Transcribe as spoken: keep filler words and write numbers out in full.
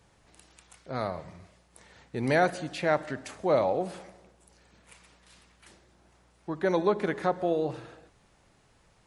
Um, in Matthew chapter twelve, we're going to look at a couple